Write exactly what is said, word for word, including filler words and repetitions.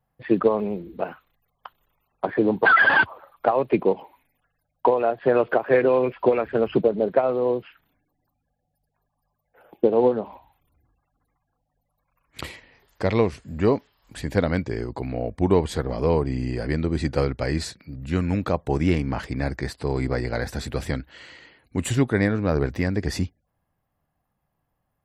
así con, bueno, ha sido un poco caótico. Colas en los cajeros, colas en los supermercados, pero bueno. Carlos, yo, sinceramente, como puro observador y habiendo visitado el país, yo nunca podía imaginar que esto iba a llegar a esta situación. Muchos ucranianos me advertían de que sí.